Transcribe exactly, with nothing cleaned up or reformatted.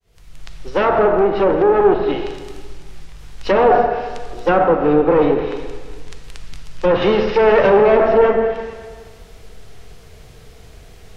Западный час Беларуси, час Западной Украины. Фашистская авиация